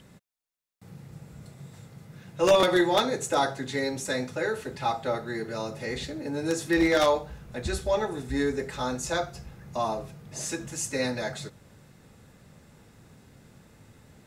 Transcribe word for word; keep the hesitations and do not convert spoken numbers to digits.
Hello everyone, it's Doctor James Saint Clair for Top Dog Rehabilitation, and in this video I just want to review the concept of sit to stand exercise.